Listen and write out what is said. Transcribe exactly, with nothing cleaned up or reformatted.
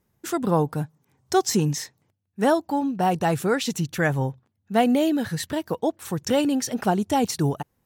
verbroken. Tot ziens. Welkom bij Diversity Travel. Wij nemen gesprekken op voor trainings- en kwaliteitsdoeleinden.